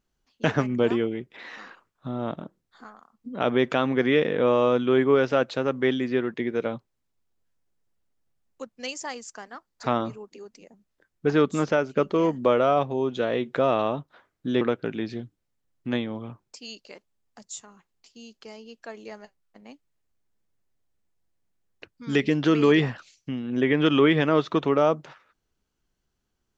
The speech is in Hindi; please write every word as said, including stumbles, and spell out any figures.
ये बन गया। बड़ी हो गई। हाँ। हाँ। अब एक काम करिए, अ, लोई को ऐसा अच्छा सा बेल लीजिए रोटी की तरह। उतने ही साइज का ना जितनी हाँ, रोटी होती है। वैसे उतना अच्छा साइज का ठीक तो है। बड़ा हो जाएगा, लेकिन बड़ा कर लीजिए, नहीं होगा। ठीक है। अच्छा ठीक है, ये कर लिया मैंने। लेकिन हम्म जो लोई है, बेला। हम्म लेकिन जो लोई है ना उसको थोड़ा आप